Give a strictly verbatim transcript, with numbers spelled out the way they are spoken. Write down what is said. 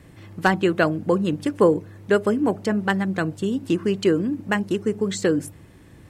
và điều động bổ nhiệm chức vụ đối với một trăm ba mươi lăm đồng chí chỉ huy trưởng Ban Chỉ huy Quân sự